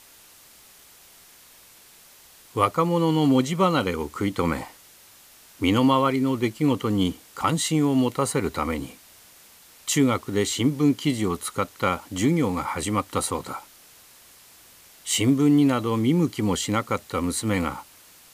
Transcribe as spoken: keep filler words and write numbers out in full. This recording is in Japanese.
若者の文字離れを食い止め、身の回りの出来事に関心を持たせるために、中学で新聞記事を使った授業が始まったそうだ。新聞になど見向きもしなかった娘が